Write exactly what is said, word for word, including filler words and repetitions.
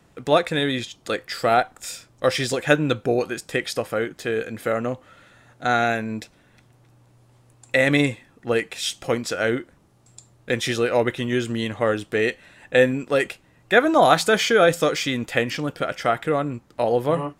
Black Canary's like tracked, or she's like hidden the boat that takes stuff out to Inferno, and Emmy like points it out, and she's like, "Oh, we can use me and her as bait." And like, given the last issue, I thought she intentionally put a tracker on Oliver, uh-huh.